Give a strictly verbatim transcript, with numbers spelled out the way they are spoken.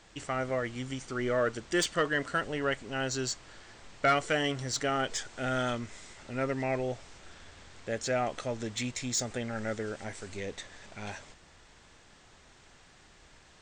U V five R, U V three R that this program currently recognizes. Baofeng has got um, another model that's out called the G T something or another, I forget. Uh,